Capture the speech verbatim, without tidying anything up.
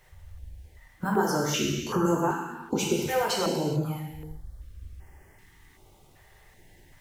Mama Zosi, królowa, uśmiechnęła się łagodnie.